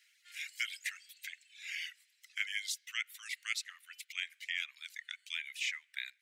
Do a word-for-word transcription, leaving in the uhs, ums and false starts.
That I'm trying to think. And his first press conference playing the piano. I think I played a Chopin.